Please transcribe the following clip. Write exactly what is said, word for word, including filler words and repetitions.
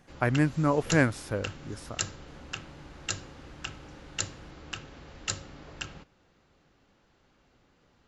I meant no offense, sir. Yes, sir.